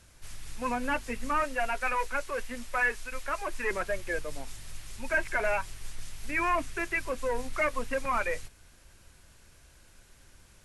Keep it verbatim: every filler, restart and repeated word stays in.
ものになってしまうんじゃなかろうかと心配するかもしれませんけれども、昔から身を捨ててこそ浮かぶ瀬もあれ、